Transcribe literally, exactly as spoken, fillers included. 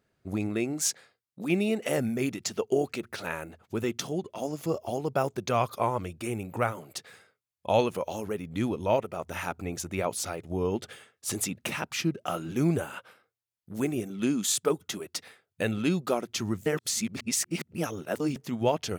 Winglings, Weenie and Em made it to the Orchid clan, where they told Oliver all about the Dark Army gaining ground. Oliver already knew a lot about the happenings of the outside world, since he'd captured a Luna. Winnie and Lou spoke to it, and Lou got it to reverse through water